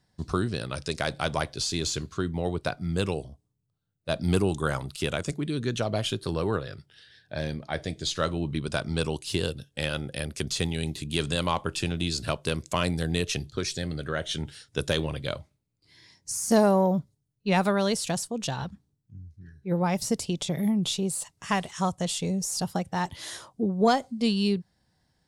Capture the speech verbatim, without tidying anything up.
improve in. I think I'd, I'd like to see us improve more with that middle, that middle ground kid. I think we do a good job actually at the lower end. Um, I think the struggle would be with that middle kid and and continuing to give them opportunities and help them find their niche and push them in the direction that they want to go. So you have a really stressful job. Mm-hmm. Your wife's a teacher and she's had health issues, stuff like that. What do you